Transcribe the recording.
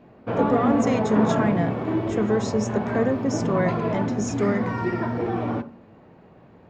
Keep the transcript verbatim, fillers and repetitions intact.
The Bronze Age in China traverses the protohistoric and historic